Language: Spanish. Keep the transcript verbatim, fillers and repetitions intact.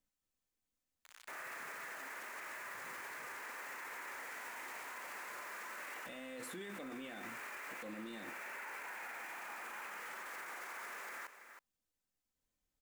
Eh, estudio economía. Economía.